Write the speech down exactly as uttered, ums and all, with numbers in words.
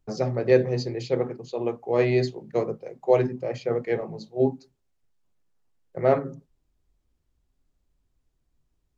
الزحمة ديت، بحيث إن الشبكة توصل لك كويس والجودة بتاع الكواليتي بتاع الشبكة يبقى مظبوط. تمام.